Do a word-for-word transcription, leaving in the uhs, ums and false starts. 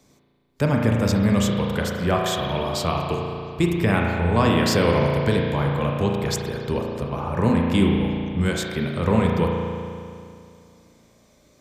Tämänkertaisen Menossa podcast-jakson ollaan saatu pitkään lajia seuraavalta pelipaikoilla podcastia tuottava Roni Kiuru, myöskin Roni tuot